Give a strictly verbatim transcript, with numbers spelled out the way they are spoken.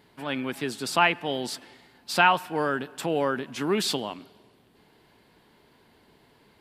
traveling with his disciples southward toward Jerusalem.